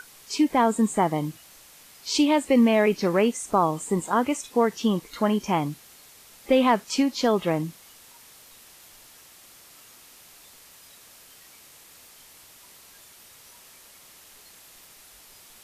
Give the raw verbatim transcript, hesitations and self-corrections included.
two thousand seven. She has been married to Rafe Spall since August fourteenth, twenty ten. They have two children.